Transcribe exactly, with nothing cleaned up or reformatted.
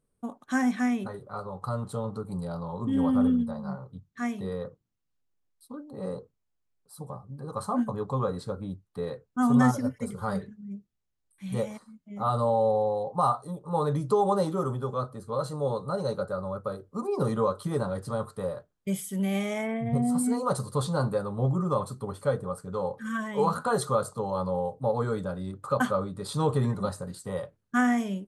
おはいはい。はい、あの、干潮の時にあの、う海を渡れるみたいん。なの行っはい。て、それで、そうか。で、だから3うん。泊よっかぐらいで石垣行って、あ、そん同なやったんですけど、じぐらいですね。ははい。い。で、へえ。あのーまあ、いもうね、離島もね、いろいろ見どころあっていいんですけど、私もう何がいいかって、あの、やっぱり海の色が綺麗なのが一番良くて、ですね、さすがにね。今ちょっと年なんで、あの、潜るのはちょっともう控えてますけど、はい。若かりし頃はちょっと、あの、まあ、泳いだり、ぷかぷかあ、浮いて、シュノーケリングとかしたりして、はい。